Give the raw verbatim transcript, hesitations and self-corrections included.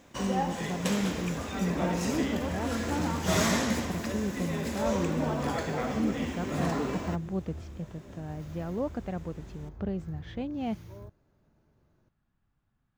Отработать этот а, диалог, отработать его произношение.